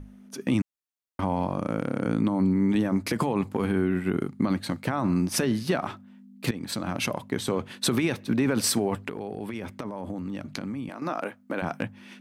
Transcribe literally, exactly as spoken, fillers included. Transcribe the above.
inte ha någon egentlig koll på hur man liksom kan säga kring sådana här saker, så, så vet det är väldigt svårt att veta vad hon egentligen menar med det här.